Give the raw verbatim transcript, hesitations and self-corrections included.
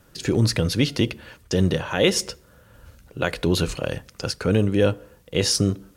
Ist für uns ganz wichtig, denn der heißt laktosefrei. Das können wir essen